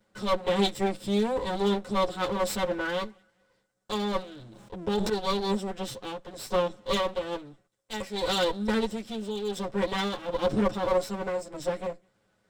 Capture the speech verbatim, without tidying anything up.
called ninety-three Q and one called Hot one oh seven nine. Um, both the logos were just up and stuff, and, um, actually, uh, ninety-three Q's logos up right now. I'll, I'll put up Hot one oh seven nines in a second.